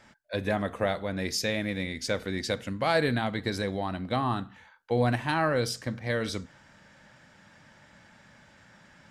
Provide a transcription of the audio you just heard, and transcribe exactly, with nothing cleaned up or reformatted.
a Democrat when they say anything, except for the exception Biden now because they want him gone. But when Harris compares a